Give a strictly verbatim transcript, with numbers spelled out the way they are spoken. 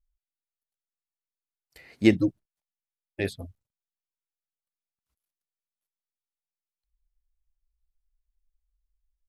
Y en tu, eso.